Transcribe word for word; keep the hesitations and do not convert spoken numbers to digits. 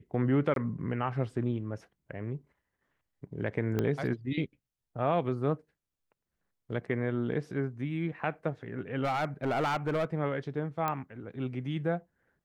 كمبيوتر من عشر سنين مثلا، فاهمني؟ لكن الاس اس دي، اه بالظبط. لكن الاس اس دي حتى في الالعاب الالعاب دلوقتي ما بقتش تنفع الجديده